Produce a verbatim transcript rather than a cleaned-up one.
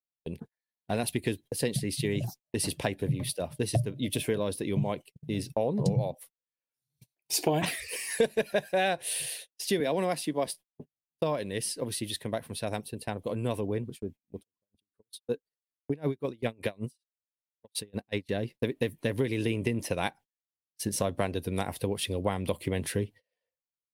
And that's because essentially, Stewie, this is pay-per-view stuff. This is the you just realised that your mic is on or off. It's fine. Stewie, I want to ask you by starting this. Obviously, you just come back from Southampton Town. I've got another win, which we'll talk about, but we know we've got the young guns, obviously, and A J. They've, they've they've really leaned into that since I branded them that after watching a Wham documentary.